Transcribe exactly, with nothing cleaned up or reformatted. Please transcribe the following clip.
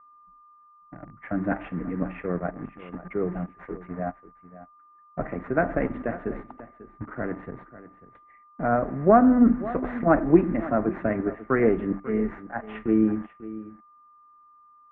um, transaction that you're not sure about, you should drill down facility there. Okay, so that's age debtors and creditors. Uh, one sort of slight weakness, I would say, with free agent is actually